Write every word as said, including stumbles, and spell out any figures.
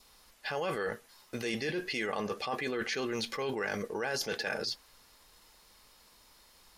However, they did appear on the popular children's program Razzmatazz.